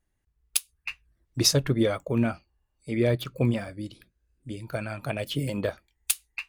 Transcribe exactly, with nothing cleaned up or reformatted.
Bisatu byakuna ebya kikumi abiri byenkanankana kyenda.